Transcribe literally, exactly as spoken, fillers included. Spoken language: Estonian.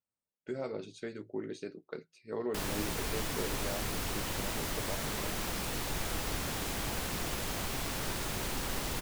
Pühapäevased sõidud kulgesid edukalt ja oluline oli ka tempo oli hea ning üks sõna muuta pahamine.